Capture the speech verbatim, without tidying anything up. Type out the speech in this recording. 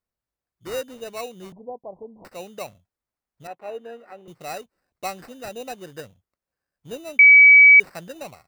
बे बिजाबाव नैजिबा percent discount दं, नाथाय नों आंनिफ्राय बांसिन जानो नागिरदों। नों आं सानदों नामा